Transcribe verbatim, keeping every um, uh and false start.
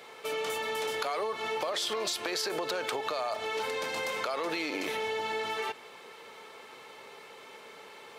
কারোর পার্সোনাল স্পেসে বোধহয় ঢোকা কারোরই